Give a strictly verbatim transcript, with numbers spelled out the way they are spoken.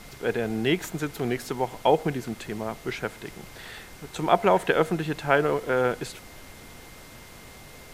bei der nächsten Sitzung nächste Woche auch mit diesem Thema beschäftigen. Zum Ablauf: Der öffentliche Teil äh, ist